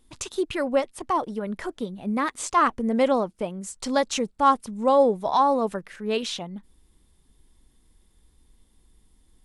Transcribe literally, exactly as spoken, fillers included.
to keep your wits about you in cooking and not stop in the middle of things to let your thoughts rove all over creation.